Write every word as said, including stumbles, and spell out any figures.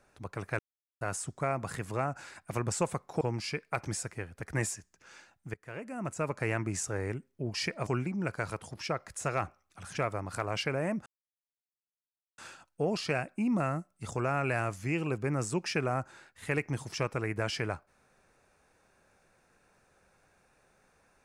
בכלכלה, תעסוקה, בחברה, אבל בסוף הקום שאת מסקרת, הכנסת. וכרגע המצב הקיים בישראל הוא שיכולים לקחת חופשה קצרה על עכשיו המחלה שלהם, או שהאימא יכולה להעביר לבן הזוג שלה חלק מחופשת הלידה שלה.